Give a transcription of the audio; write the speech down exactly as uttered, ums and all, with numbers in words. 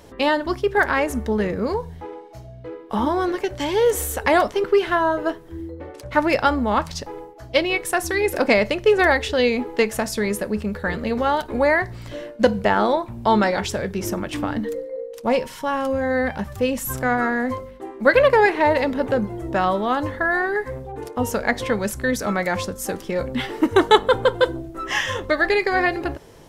And we'll keep her eyes blue. Oh, and look at this. I don't think we have... Have we unlocked any accessories? Okay, I think these are actually the accessories that we can currently wear. The bell. Oh my gosh, that would be so much fun. White flower, a face scar. We're gonna go ahead and put the bell on her. Also extra whiskers. Oh my gosh, that's so cute. But we're gonna go ahead and put the